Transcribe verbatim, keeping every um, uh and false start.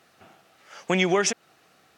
When you worship